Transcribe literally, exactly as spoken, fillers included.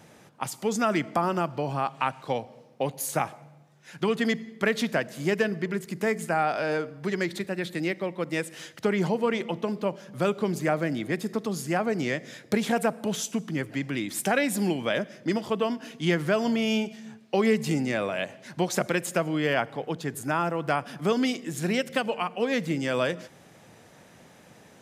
a spoznali Pána Boha ako Otca. Dovolte mi prečítať jeden biblický text a e, budeme ich čítať ešte niekoľko dnes, ktorý hovorí o tomto veľkom zjavení. Viete, toto zjavenie prichádza postupne v Biblii. V starej zmluve, mimochodom, je veľmi ojedinelé. Boh sa predstavuje ako otec národa. Veľmi zriedkavo a ojedinele